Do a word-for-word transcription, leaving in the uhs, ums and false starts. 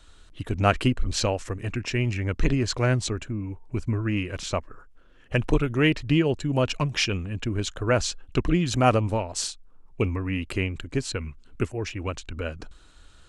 He could not keep himself from interchanging a piteous glance or two with Marie at supper, and put a great deal too much unction into his caress to please Madame Voss, when Marie came to kiss him before she went to bed.